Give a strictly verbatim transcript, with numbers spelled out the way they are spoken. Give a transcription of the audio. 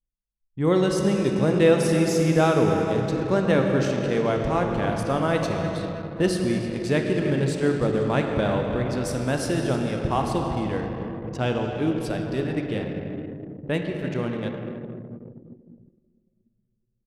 You're listening to Glendale C C dot org and to the Glendale Christian K Y podcast on iTunes. This week, Executive Minister Brother Mike Bell brings us a message on the Apostle Peter titled, Oops, I Did It Again. Thank you for joining us.